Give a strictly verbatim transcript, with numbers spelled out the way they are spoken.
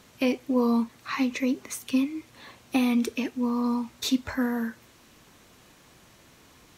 It will hydrate the skin and it will keep her